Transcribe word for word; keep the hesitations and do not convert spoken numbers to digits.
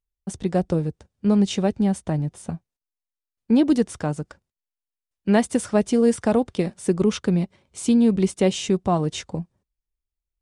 Нас приготовит, но ночевать не останется. Не будет сказок. Настя схватила из коробки с игрушками синюю блестящую палочку.